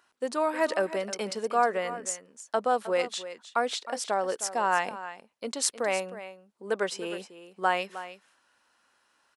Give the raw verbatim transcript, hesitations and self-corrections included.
The door had opened into the gardens, above which arched a starlit sky, into spring, liberty, life.